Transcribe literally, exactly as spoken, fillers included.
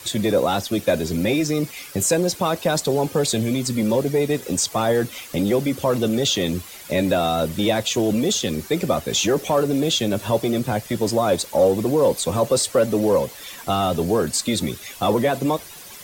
who did it last week. That is amazing. And send this podcast to one person who needs to be motivated, inspired, and you'll be part of the mission and uh, the actual mission. Think about this. You're part of the mission of helping impact people's lives all over the world. So help us spread the world, uh, the word, excuse me. Uh, we're at the month.